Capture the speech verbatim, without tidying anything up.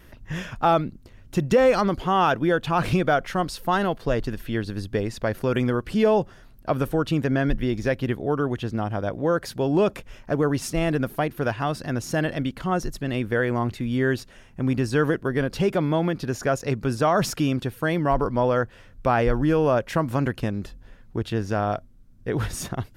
Um, today on the pod, we are talking about Trump's final play to the fears of his base by floating the repeal of the fourteenth Amendment via executive order, which is not how that works. We'll look at where we stand in the fight for the House and the Senate. And because it's been a very long two years and we deserve it, we're going to take a moment to discuss a bizarre scheme to frame Robert Mueller by a real uh, Trump wunderkind, which is uh, it was uh,